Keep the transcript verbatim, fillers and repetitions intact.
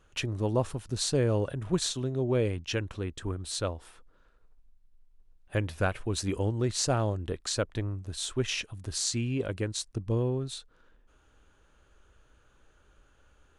watching the luff of the sail and whistling away gently to himself. And that was the only sound excepting the swish of the sea against the bows.